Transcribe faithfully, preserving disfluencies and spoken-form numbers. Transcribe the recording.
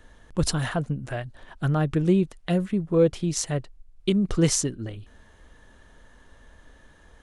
But I hadn't then, and I believed every word he said implicitly.